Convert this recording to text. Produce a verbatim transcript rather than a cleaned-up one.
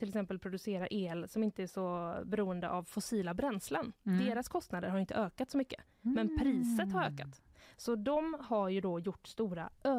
till exempel producerar el som inte är så beroende av fossila bränslen. Mm. Deras kostnader har inte ökat så mycket, mm. men priset har ökat. Så de har ju då gjort stora